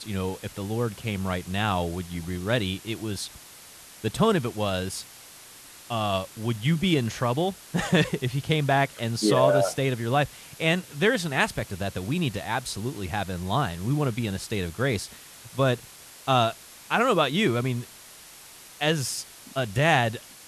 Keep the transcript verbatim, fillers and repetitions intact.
you know, if the Lord came right now, would you be ready? It was, the tone of it was, uh, would you be in trouble if you came back and saw yeah. the state of your life? And there's an aspect of that that we need to absolutely have in line. We want to be in a state of grace. But uh, I don't know about you. I mean, as a dad,